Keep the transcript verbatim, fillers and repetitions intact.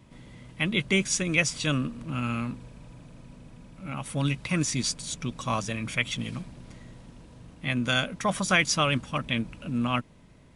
and it takes ingestion uh, of only ten cysts to cause an infection, you know. And the trophocytes are important, not